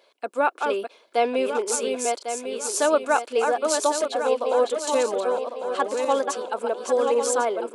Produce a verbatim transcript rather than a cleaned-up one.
Abruptly, their movement ceased, so abruptly that the stoppage of all the ordered turmoil had the quality of an appalling silence.